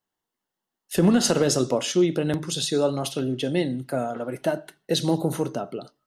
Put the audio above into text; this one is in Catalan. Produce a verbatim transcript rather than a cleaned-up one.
Fem una cervesa al porxo i prenem possessió del nostre allotjament, que, la veritat, és molt confortable.